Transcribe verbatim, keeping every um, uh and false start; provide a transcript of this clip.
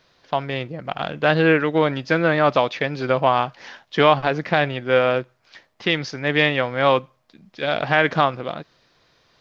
方便一点吧。但是如果你真正要找全职的话，主要还是看你的 Teams 那边有没有呃 headcount 吧。